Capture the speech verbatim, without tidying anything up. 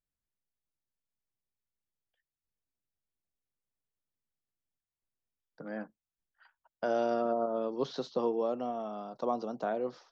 تمام. آه بص يا اسطى، هو انا طبعا زي ما انت عارف